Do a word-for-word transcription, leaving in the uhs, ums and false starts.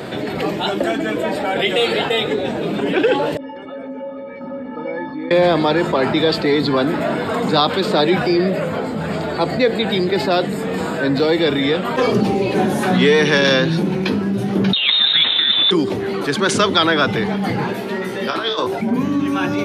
ये है हमारे पार्टी का स्टेज वन, जहाँ पे सारी टीम अपनी अपनी टीम के साथ एंजॉय कर रही है। ये है टू, जिसमें सब गाना गाते हैं। गाना गाओ।